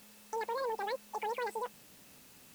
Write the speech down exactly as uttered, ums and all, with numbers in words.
En la Puebla de Montalbán, el conejo al asillo.